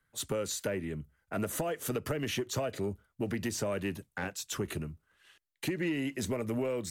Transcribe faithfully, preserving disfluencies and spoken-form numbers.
Spurs Stadium, and the fight for the Premiership title will be decided at Twickenham. Q B E is one of the world's